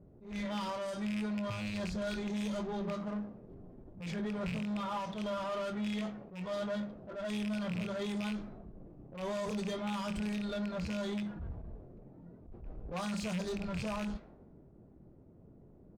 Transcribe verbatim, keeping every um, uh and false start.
أعرابي وعن يساره أبو بكر فشرب ثم أعطى الأعرابي وقال الأيمن فالأيمن. رواه الجماعة إلا النسائي. وعن سهل بن سعد